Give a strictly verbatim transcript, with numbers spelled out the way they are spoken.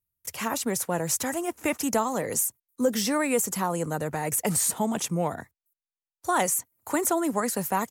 cashmere sweater starting at fifty dollars, luxurious Italian leather bags, and so much more. Plus, Quince only works with factories